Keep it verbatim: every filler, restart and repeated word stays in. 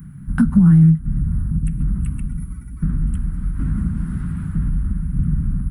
acquired.